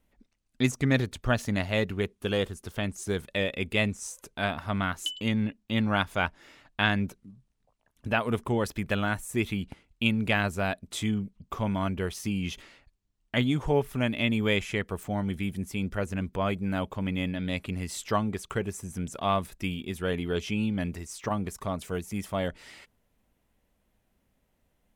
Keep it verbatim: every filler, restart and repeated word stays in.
is committed to pressing ahead with the latest offensive uh, against uh, Hamas in, in Rafah. And that would, of course, be the last city in Gaza to come under siege. Are you hopeful in any way, shape or form? We've even seen President Biden now coming in and making his strongest criticisms of the Israeli regime and his strongest calls for a ceasefire.